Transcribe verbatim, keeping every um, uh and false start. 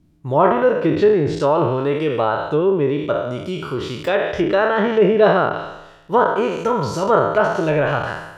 Modular kitchen install होने के बाद तो मेरी पत्नी की खुशी का ठिकाना ही नहीं रहा। वह एकदम ज़बरदस्त लग रहा था।